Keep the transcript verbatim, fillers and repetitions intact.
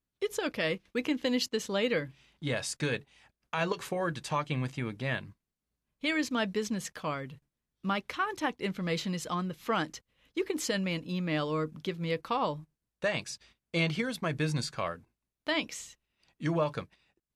It's okay. We can finish this later. Yes, good. I look forward to talking with you again. Here is my business card. My contact information is on the front. You can send me an email or give me a call. Thanks. And here's my business card. Thanks. You're welcome.